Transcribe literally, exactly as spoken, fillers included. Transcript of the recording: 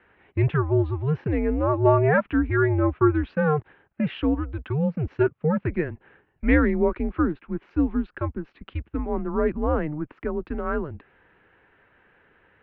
Intervals of listening, and not long after, hearing no further sound, they shouldered the tools and set forth again, Mary walking first with Silver's compass to keep them on the right line with Skeleton Island.